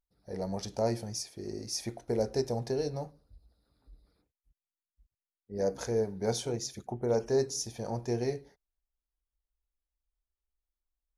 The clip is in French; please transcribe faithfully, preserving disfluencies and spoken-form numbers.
Ah, il a mangé tarif, hein, il s'est fait, il s'est fait couper la tête et enterrer, non? Et après, bien sûr, il s'est fait couper la tête, il s'est fait enterrer.